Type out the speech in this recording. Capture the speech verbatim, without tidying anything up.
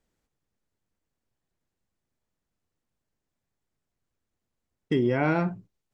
thì uh,